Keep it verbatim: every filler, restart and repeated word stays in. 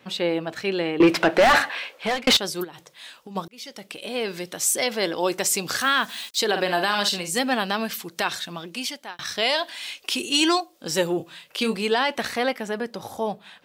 שמתחיל להתפתח, הרגש הזולת. הוא מרגיש את הכאב, את הסבל, או את השמחה של הבן אדם השני. זה בן אדם מפותח, שמרגיש את האחר כאילו זה הוא. כי הוא גילה את החלק הזה בתוכו,